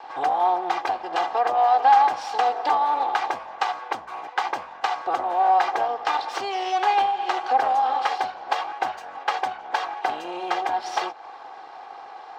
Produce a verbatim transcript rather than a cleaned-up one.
Он тогда продал свой дом, продал картины и кровь, и навсегда